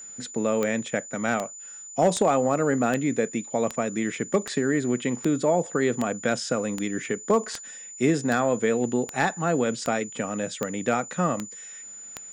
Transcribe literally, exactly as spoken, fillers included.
links below and check them out. Also, I want to remind you that the Qualified Leadership Book Series, which includes all three of my best-selling leadership books, is now available at my website, john s rennie dot com.